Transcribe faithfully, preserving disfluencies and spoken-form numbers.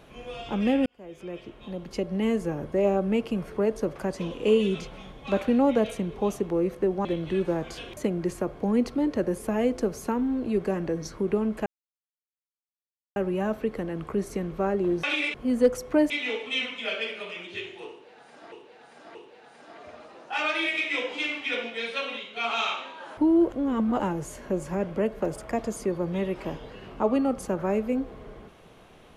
America is like Nebuchadnezzar. They are making threats of cutting aid, but we know that's impossible if they want them to do that. Seeing disappointment at the sight of some Ugandans who don't carry African and Christian values. He's expressed who among us has had breakfast courtesy of America? Are we not surviving?